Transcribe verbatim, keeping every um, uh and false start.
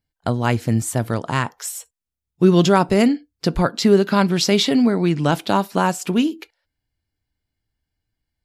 A Life in Several Acts. We will drop in to part two of the conversation where we left off last week.